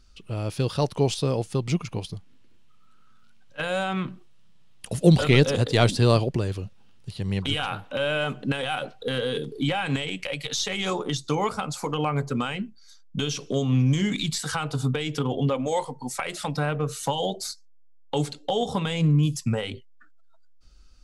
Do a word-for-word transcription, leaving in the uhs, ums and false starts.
uh, veel geld kosten of veel bezoekers kosten? Um, of omgekeerd, uh, uh, het juist heel erg opleveren. Dat je meer ja, uh, nou ja, uh, ja, nee. Kijk, S E O is doorgaans voor de lange termijn. Dus om nu iets te gaan te verbeteren, om daar morgen profijt van te hebben, valt over het algemeen niet mee.